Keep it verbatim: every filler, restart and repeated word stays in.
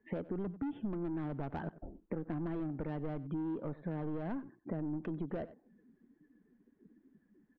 saya itu lebih mengenal Bapak, terutama yang berada di Australia dan mungkin juga